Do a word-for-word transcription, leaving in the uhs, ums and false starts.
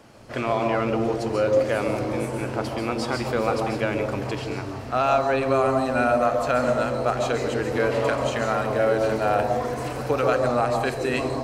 On your underwater work um, in, in the past few months, how do you feel that's been going in competition now? Uh, really well. I mean, uh, that turn and the back stroke was really good. Kept the string line going, and uh, quarterback in the last fifty.